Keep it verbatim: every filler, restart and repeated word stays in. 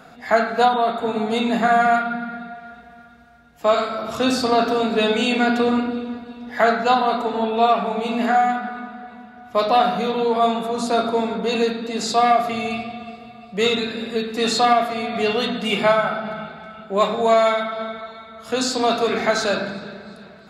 حذركم منها فخصلة ذميمة حذركم الله منها فطهروا أنفسكم بالاتصاف بالاتصاف بضدها وهو خصلة الحسد.